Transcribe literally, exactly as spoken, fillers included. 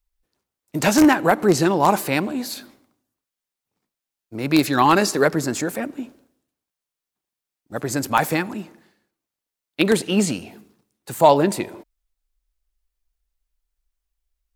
And doesn't that represent a lot of families? Maybe if you're honest, it represents your family. It represents my family. Anger's easy to fall into.